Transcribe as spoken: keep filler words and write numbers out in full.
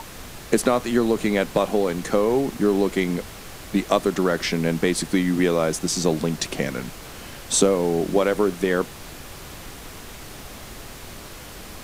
it's not that you're looking at Butthole and Co. You're looking the other direction, and basically you realize this is a linked canon. So whatever their